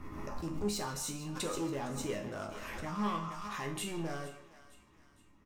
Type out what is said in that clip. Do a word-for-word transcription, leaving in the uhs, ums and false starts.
一不小心就一两点了，然后韩剧呢